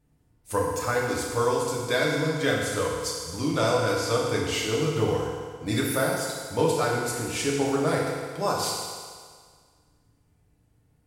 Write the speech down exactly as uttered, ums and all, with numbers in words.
From timeless pearls to dazzling gemstones, Blue Nile has something she'll adore. Need it fast? Most items can ship overnight. Plus,